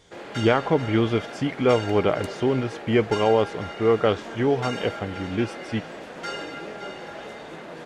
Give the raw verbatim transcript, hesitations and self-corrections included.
Jakob Joseph Ziegler wurde als Sohn des Bierbrauers und Bürgers Johann Evangelist Ziegler